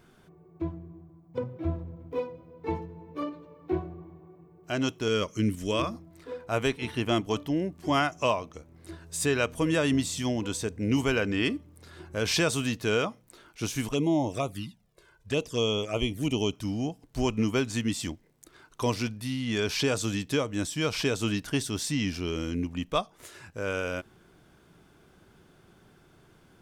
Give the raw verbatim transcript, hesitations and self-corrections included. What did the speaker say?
Un auteur, une voix, avec écrivain breton point org. C'est la première émission de cette nouvelle année. Euh, chers auditeurs, je suis vraiment ravi d'être euh, avec vous de retour pour de nouvelles émissions. Quand je dis euh, chers auditeurs, bien sûr, chères auditrices aussi, je n'oublie pas. Euh,